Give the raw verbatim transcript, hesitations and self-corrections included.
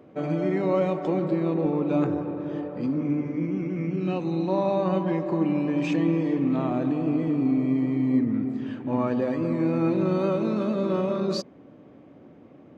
ويقدر له إن الله بكل شيء عليم ولئن